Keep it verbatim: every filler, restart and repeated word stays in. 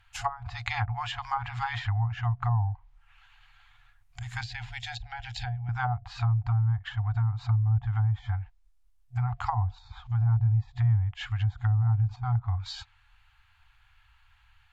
trying to get? What's your motivation? What's your goal? Because if we just meditate without some direction, without some motivation, then of course, without any steerage, we just go around in circles.